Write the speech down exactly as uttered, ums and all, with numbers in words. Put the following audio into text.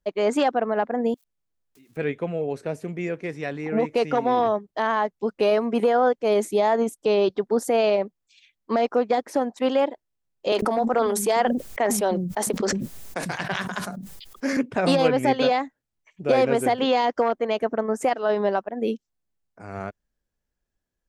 de qué decía, pero me lo aprendí. Pero ¿y cómo buscaste un video que decía lyrics? Busqué y... como, ah, busqué un video que decía, que yo puse Michael Jackson Thriller, eh, cómo pronunciar canción, así puse. Y ahí me salía, y ahí me salía cómo tenía que pronunciarlo y me lo aprendí. Ah.